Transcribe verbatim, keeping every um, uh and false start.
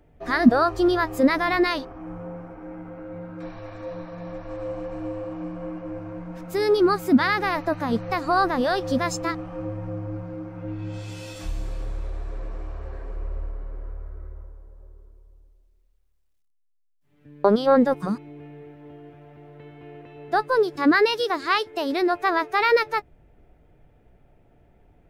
はあ、動機にはつながらない。普通にモスバーガーとか行った方が良い気がした。オニオンどこ？どこに玉ねぎが入っているのかわからなかった。